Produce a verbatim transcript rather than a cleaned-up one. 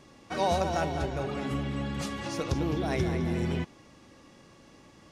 có lăn lội sớm ngày